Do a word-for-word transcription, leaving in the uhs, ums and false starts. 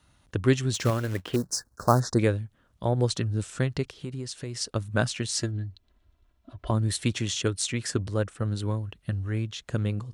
The bridge was drawn and the gates clashed together, almost into the frantic, hideous face of Master Simon, upon whose features showed streaks of blood from his wound, and rage commingled.